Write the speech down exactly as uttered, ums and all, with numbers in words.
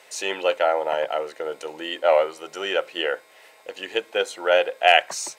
seemed like I when I, I was going to delete, oh, it was the delete up here. If you hit this red X,